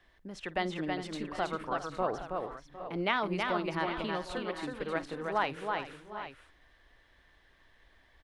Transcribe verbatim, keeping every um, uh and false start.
Mister Benjamin, Benjamin was too clever for us both, both. And now and he's now going he's to have penal servitude for the rest of his life. life.